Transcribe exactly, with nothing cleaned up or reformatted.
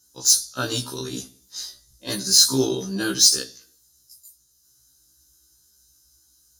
unequally, and the school noticed it.